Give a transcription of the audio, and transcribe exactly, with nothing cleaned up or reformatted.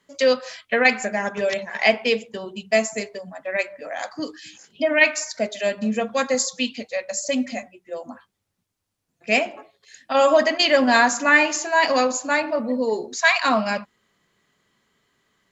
to direct zaga biore ha active to the passive to ma direct biora khu direct ka jara the reported speak ka jara sync kan bi bioma okay or ho tani dong nga slide slide or slide ma bu ho sign aw nga